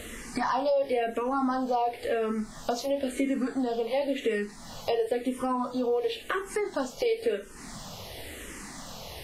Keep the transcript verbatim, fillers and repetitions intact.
Der eine, der Bauermann sagt, ähm, was für eine Pastete wird denn darin hergestellt? Äh, da sagt die Frau ironisch, Apfelpastete.